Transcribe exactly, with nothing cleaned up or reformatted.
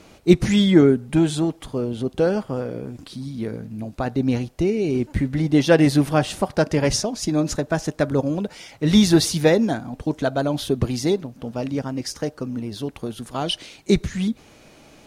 Et puis euh, deux autres auteurs euh, qui euh, n'ont pas démérité et publient déjà des ouvrages fort intéressants, sinon on ne serait pas cette table ronde. Lise Siven, entre autres La Balance brisée, dont on va lire un extrait comme les autres ouvrages. Et puis